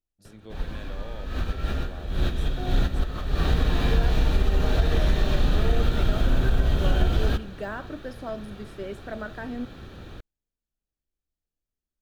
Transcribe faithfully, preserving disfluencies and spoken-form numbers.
desenvolver melhor, ligar pro pessoal dos bufês para marcar reunião.